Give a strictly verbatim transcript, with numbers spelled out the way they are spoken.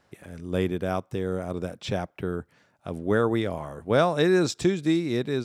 and laid it out there out of that chapter of where we are. Well, it is Tuesday. It is